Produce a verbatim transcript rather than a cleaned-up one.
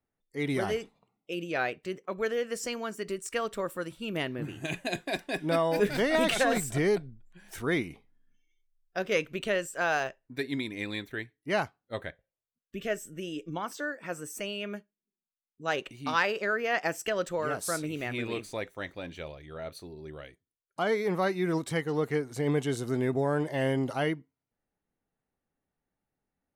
A D I. They, A D I. Did were they the same ones that did Skeletor for the He-Man movie? No, they actually because, did three. Okay, because uh, that you mean Alien three? Yeah. Okay. Because the monster has the same like he, eye area as Skeletor yes, from the He-Man he movie. He looks like Frank Langella. You're absolutely right. I invite you to take a look at the images of the newborn, and I